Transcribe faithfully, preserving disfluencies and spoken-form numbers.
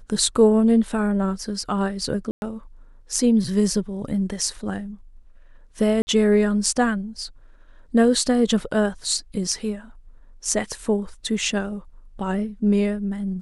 The scorn in Farinata's eyes aglow seems visible in this flame. There Geryon stands. No stage of earth's is here, set forth to show by mere men's